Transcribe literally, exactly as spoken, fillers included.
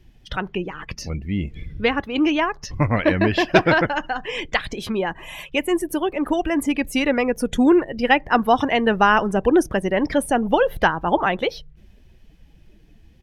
Strand gejagt. Und wie? Wer hat wen gejagt? Er mich. Dachte ich mir. Jetzt sind Sie zurück in Koblenz. Hier gibt es jede Menge zu tun. Direkt am Wochenende war unser Bundespräsident Christian Wulff da. Warum eigentlich?